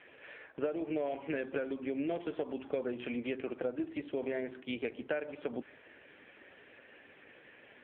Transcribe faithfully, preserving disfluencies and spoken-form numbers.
Zarówno preludium Nocy Sobótkowej, czyli wieczór tradycji słowiańskich, jak i targi sobótkowe